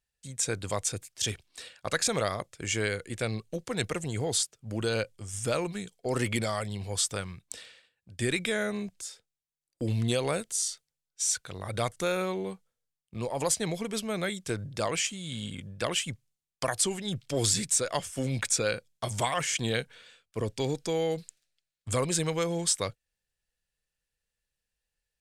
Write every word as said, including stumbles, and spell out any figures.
dvacet tři. A tak jsem rád, že i ten úplně první host bude velmi originálním hostem. Dirigent, umělec, skladatel, no a vlastně mohli bychom najít další, další pracovní pozice a funkce a vášně pro tohoto velmi zajímavého hosta.